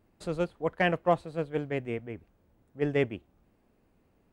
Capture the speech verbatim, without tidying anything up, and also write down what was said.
processes, what kind of processes will be they be will they be?